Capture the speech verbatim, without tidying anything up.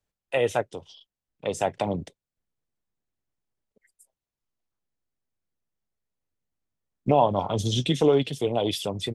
Exacto, exactamente. No, no, a Suzuki solo vi que fueron a Bistrom